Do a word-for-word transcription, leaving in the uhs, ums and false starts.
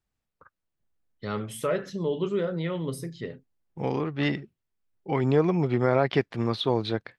Ya müsaitim olur ya niye olmasın ki? Olur, bir oynayalım mı? Bir merak ettim nasıl olacak.